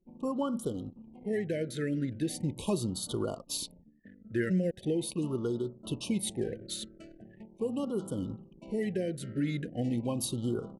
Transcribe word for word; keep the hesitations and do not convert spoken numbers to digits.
For one thing, prairie dogs are only distant cousins to rats. They are more closely related to tree squirrels. For another thing, prairie dogs breed only once a year.